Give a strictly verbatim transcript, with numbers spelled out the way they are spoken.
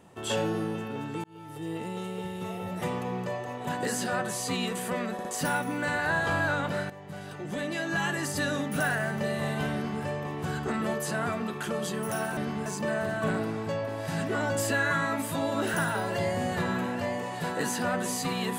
What you believe in, it's hard to see it from the top now, when your light is still blinding. No time to close your eyes now, no time for hiding. It's hard to see it